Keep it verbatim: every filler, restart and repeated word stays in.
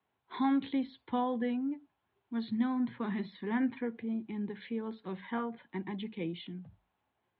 Huntley Spaulding was known for his philanthropy in the fields of health and education.